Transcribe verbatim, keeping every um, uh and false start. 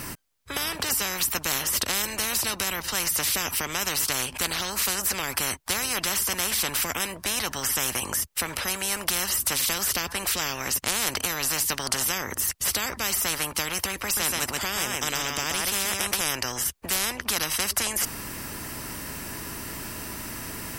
Mom deserves the best, and there's no better place to shop for Mother's Day than Whole Foods Market. They're your destination for unbeatable savings. From premium gifts to show-stopping flowers and irresistible desserts. Start by saving thirty-three percent with Prime on all body care and candles. Then get a fifteen...